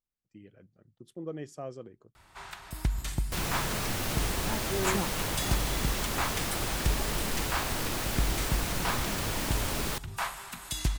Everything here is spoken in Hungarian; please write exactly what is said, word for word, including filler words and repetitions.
életben. Tudsz mondani egy százalékot?